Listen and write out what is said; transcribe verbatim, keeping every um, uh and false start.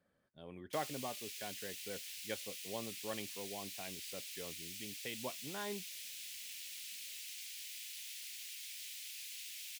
Uh, when we were talking about those contracts there, guess what? The one that's running for a long time is Seth Jones. He's being paid, what, nine?